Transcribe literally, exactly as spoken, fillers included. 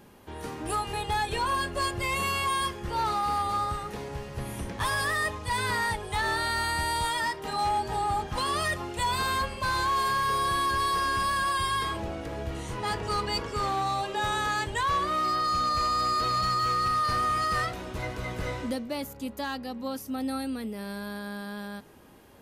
Guminayon pati ako at na tumupot ka man. Ako bikulan na the best kita gabos manoy mana.